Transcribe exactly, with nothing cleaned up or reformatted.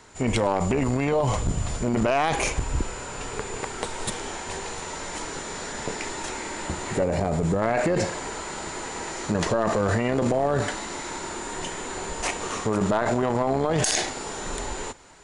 You can draw a big wheel in the back. You gotta have the bracket and a proper handlebar for the back wheel only.